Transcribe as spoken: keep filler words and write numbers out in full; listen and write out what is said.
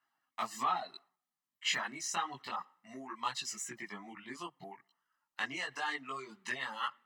אבל כשאני שם אותה מול מנצ'סטר סיטי ומול ליברפול, אני עדיין לא יודע